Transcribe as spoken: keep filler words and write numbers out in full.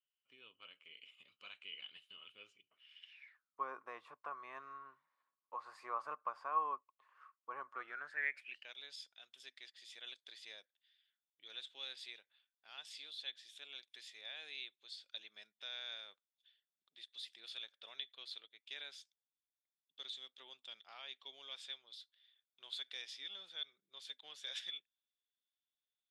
partido para que, para que ganen, ¿no? Algo así. Pues de hecho también, o sea, si vas al pasado, por ejemplo, yo no sabía explicarles antes de que existiera electricidad. Yo les puedo decir, ah, sí, o sea, existe la electricidad y pues alimenta dispositivos electrónicos o lo que quieras. Pero si me preguntan, ah, ¿y cómo lo hacemos? No sé qué decirles, o sea, no sé cómo se hace.